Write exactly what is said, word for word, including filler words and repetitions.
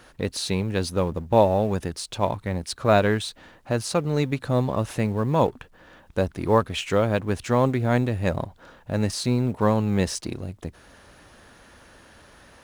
It seemed as though the ball, with its talk and its clatters, had suddenly become a thing remote, that the orchestra had withdrawn behind a hill, and the scene grown misty like the